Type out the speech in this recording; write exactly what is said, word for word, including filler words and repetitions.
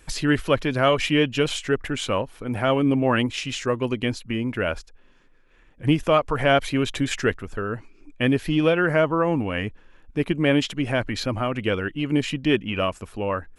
He reflected how she had just stripped herself, and how in the morning she struggled against being dressed. And he thought perhaps he was too strict with her, and if he let her have her own way, they could manage to be happy somehow together, even if she did eat off the floor.